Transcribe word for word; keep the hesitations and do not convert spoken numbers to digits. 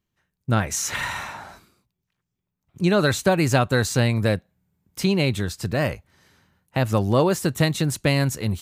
Nice. You know, there's studies out there saying that teenagers today have the lowest attention spans in